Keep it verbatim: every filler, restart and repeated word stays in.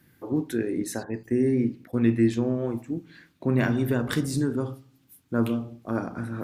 La route, euh, il s'arrêtait, il prenait des gens et tout, qu'on est arrivé après dix-neuf heures là-bas, à, à-